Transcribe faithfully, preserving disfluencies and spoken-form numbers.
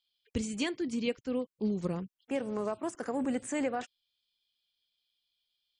президенту-директору Лувра. Первый мой вопрос: каковы были цели вашего